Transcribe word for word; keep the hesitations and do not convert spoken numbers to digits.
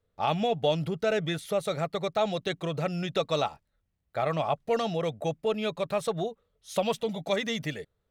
ଆମ ବନ୍ଧୁତାରେ ବିଶ୍ୱାସଘାତକତା ମୋତେ କ୍ରୋଧାନ୍ୱିତ କଲା, କାରଣ ଆପଣ ମୋର ଗୋପନୀୟ କଥା ସବୁ ସମସ୍ତଙ୍କୁ କହିଦେଇଥିଲେ।